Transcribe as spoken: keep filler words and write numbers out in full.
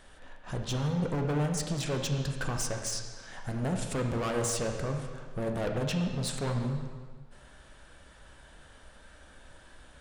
had joined Obolensky's regiment of Cossacks and left for Belaya-Serkov, where that regiment was forming